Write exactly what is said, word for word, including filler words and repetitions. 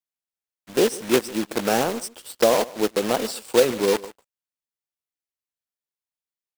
This gives you commands to start with a nice framework